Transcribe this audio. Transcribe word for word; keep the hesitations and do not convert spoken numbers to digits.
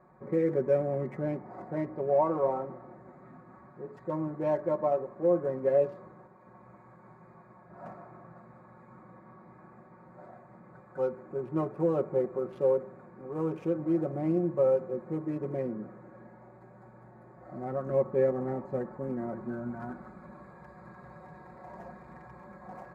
Okay, but then when we crank, crank the water on, it's coming back up out of the floor drain, guys. But there's no toilet paper, so it really shouldn't be the main, but it could be the main. And I don't know if they have an outside clean out here or not.